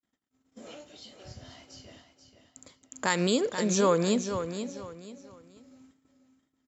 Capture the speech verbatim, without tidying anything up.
камин jony